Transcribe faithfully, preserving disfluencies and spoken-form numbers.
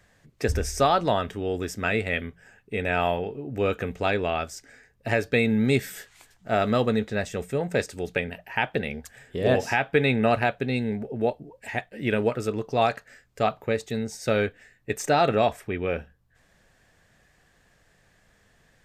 just a sideline to all this mayhem in our work and play lives has been M I F. Uh, Melbourne International Film Festival's been happening, yes. or happening, not happening. What ha, you know? What does it look like? Type questions. So it started off. We were